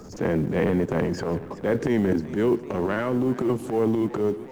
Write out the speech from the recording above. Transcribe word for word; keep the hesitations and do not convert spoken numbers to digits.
and anything. So that team is built around Luka, for Luka,